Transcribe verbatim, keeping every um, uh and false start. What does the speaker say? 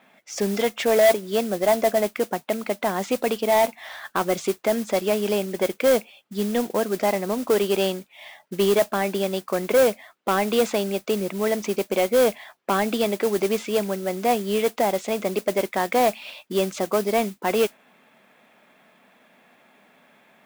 சுந்தரச்சோழர் ஏன் மதுராந்தகனுக்கு பட்டம் கட்ட ஆசைப்படுகிறார்? அவர் சித்தம் சரியா இல்லை என்பதற்கு இன்னும் ஓர் உதாரணமும் கூறுகிறேன். வீரபாண்டியனை கொன்று பாண்டிய சைன்யத்தை நிர்மூலம் செய்த பிறகு பாண்டியனுக்கு உதவி செய்ய முன்வந்த ஈழத்து அரசனை தண்டிப்பதற்காக என் சகோதரன் படைய